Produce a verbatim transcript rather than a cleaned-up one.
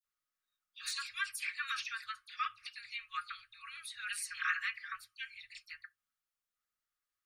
Өсвөл бол цахим орчуулгад топ бүтээгдэхүүн болон дүрм суурилсан аргыг хандлан хэрэглэдэг.